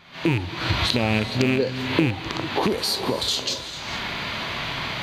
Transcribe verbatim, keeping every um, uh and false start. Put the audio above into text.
Ooh, slide to the left. Ooh, crisscross.